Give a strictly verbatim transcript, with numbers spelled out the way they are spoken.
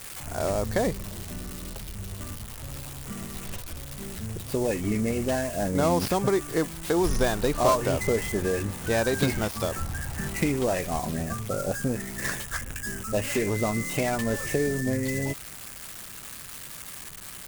Okay. So what, you made that? I mean, no, somebody, it, it was them, they fucked oh, up. Oh, pushed it in. Yeah, they just messed up. He's like, oh man, but that shit was on camera too, man.